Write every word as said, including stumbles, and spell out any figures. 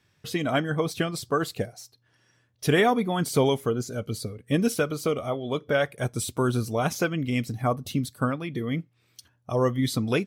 I'm your host here on the Spurscast. Today I'll be going solo for this episode. In this episode, I will look back at the Spurs' last seven games and how the team's currently doing. I'll review some late